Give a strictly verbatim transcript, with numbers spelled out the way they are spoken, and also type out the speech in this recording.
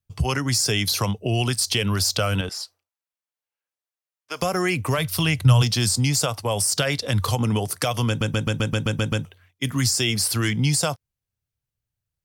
support it receives from all its generous donors. The Buttery gratefully acknowledges New South Wales State and Commonwealth Government it receives through New South